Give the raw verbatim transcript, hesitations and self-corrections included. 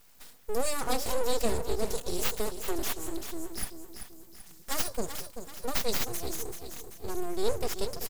wo ihr euch in Regeln über die Geste tanzen. Also gut, noch wissen Sie, Lanolin besteht aus